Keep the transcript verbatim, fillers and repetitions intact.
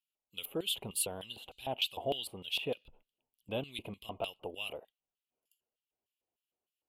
The first concern is to patch the holes in the ship. Then we can pump out the water.